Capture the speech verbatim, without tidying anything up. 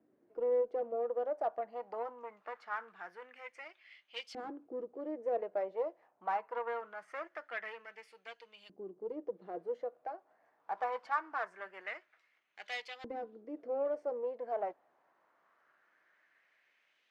मायक्रोवेव्हच्या मोडवरच आपण हे दोन मिनिटं छान भाजून घ्यायचे. हे छान कुरकुरीत झाले पाहिजे. मायक्रोवेव्ह नसेल तर कढईमध्ये सुद्धा तुम्ही हे कुरकुरीत भाजू शकता. आता हे छान भाजलं गेलंय. आता याच्यामध्ये अगदी थोडंसं मीठ घालायचं.